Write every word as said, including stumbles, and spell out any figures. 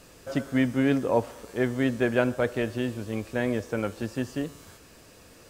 rebuild of every Debian packages using Clang instead of G C C.